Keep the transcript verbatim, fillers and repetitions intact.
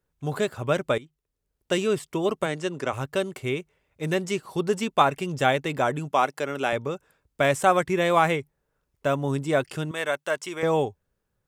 मूंखे ख़बर पई त इहो स्टोरु पंहिंजनि ग्राहकनि खे इन्हनि जी ख़ुद जी पार्किंग जाइ ते गाॾियूं पार्क करण लाइ बि पैसा वठी रहियो आहे, त मुंहिंजी अखियुनि में रतु अची वियो।